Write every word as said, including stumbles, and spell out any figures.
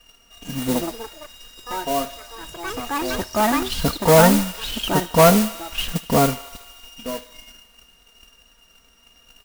Skor, skor, skor, skor.